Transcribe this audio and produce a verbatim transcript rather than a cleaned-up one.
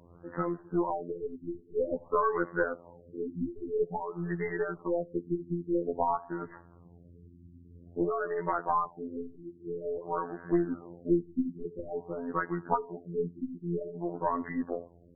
When it comes to all the images, I'll start with this. Holding the data and selecting the people in the boxes. You know what I mean by boxes? Where we we see this all thing. Like we put the labels on people.